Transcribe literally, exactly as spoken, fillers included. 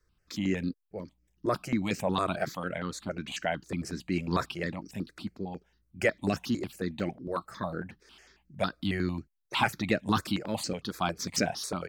lucky and, well, lucky with a lot of effort. I always kind of describe things as being lucky. I don't think people get lucky if they don't work hard, but you have to get lucky also to find success. So